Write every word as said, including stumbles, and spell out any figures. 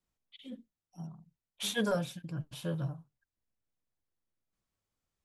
是的，是的，是的，是的。